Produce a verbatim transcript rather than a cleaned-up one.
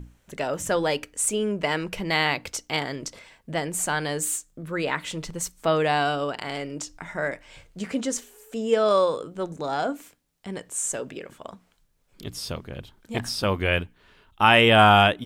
ago. So like seeing them connect, and then Sana's reaction to this photo, and her, you can just feel the love, and it's so beautiful. It's so good. Yeah. It's so good. I uh